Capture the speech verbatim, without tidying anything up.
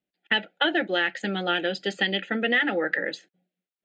Have other blacks and mulattoes descended from banana workers?